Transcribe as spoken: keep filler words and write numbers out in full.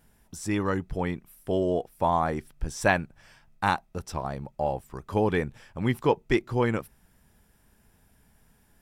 zero point four five percent at the time of recording. And we've got Bitcoin at